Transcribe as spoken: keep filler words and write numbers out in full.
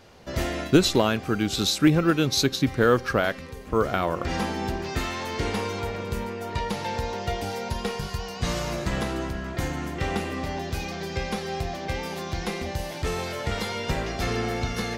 This line produces three hundred sixty pair of track per hour.